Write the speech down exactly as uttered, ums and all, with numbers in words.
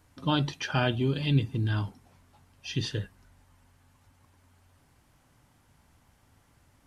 "I'm not going to charge you anything now," she said.